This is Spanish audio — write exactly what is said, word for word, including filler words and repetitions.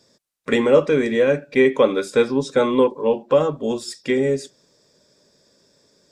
Primero te diría que cuando estés buscando ropa, busques